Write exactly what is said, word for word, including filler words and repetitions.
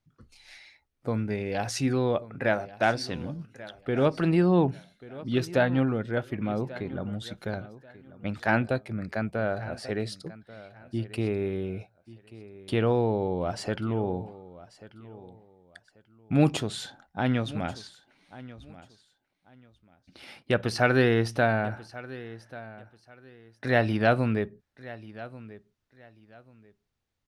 donde ha sido readaptarse, ¿no? Pero he aprendido, y este año lo he reafirmado, que la música me encanta, que me encanta hacer esto y que quiero hacerlo muchos años más. Y a pesar de esta realidad donde